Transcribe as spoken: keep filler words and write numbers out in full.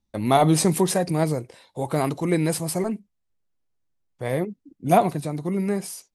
مع بلاي ستيشن فور ساعة ما نزل، هو كان عند كل الناس مثلا. فاهم؟ لا، ما كانش عند كل الناس.